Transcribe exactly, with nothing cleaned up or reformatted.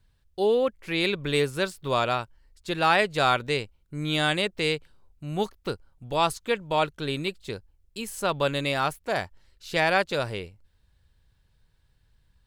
ओह् trail blazers द्वारा चलाए जा'रदे ञ्याणें ते मुख्त बास्केटबॉल क्लिनिक च हिस्सा बनने आस्तै शैह्‌रा च हे।